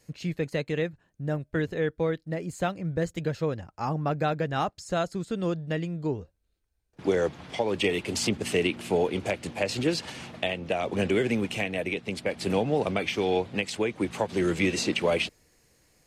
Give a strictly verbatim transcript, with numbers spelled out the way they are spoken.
Chief Executive ng Perth Airport na isang investigasyon ang magaganap sa susunod na linggo. We're apologetic and sympathetic for impacted passengers, and uh, we're going to do everything we can now to get things back to normal and make sure next week we properly review the situation.